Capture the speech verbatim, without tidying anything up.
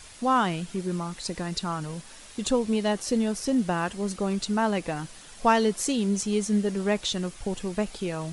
"Why," he remarked to Gaetano, "you told me that Signor Sinbad was going to Malaga, while it seems he is in the direction of Porto Vecchio."